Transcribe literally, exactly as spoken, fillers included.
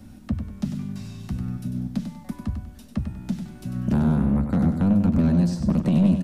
Nah, maka akan tampilannya seperti ini.